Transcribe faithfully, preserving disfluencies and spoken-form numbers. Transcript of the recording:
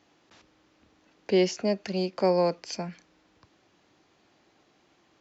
песня три колодца